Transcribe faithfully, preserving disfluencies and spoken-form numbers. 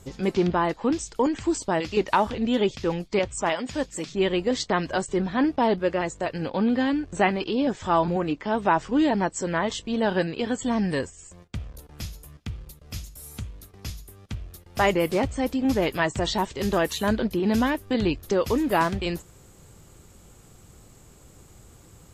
Mit dem Ball Kunst und Fußball geht auch in die Richtung. Der zweiundvierzigjährige stammt aus dem handballbegeisterten Ungarn. Seine Ehefrau Monika war früher Nationalspielerin ihres Landes. Bei der derzeitigen Weltmeisterschaft in Deutschland und Dänemark belegte Ungarn den